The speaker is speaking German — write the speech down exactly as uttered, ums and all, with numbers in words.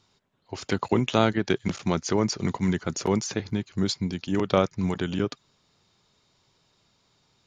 Auf der Grundlage der Informations- und Kommunikationstechnik müssen die Geodaten modelliert